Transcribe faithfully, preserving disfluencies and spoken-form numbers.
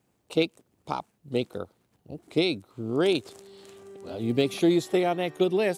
cake pop maker. Okay, great. Well, you make sure you stay on that good list.